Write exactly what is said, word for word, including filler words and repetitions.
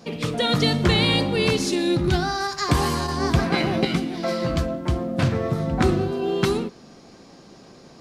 Don't you think we should grow?